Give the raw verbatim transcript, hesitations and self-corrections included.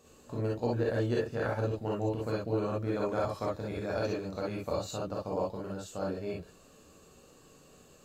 من قبل أن يأتي أحدكم الموت فيقول ربي لولا أخرتني إلى أجل قريب فأصدق وأكن من الصالحين.